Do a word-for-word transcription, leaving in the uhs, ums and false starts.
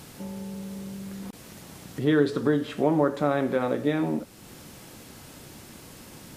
Here is the bridge one more time down again.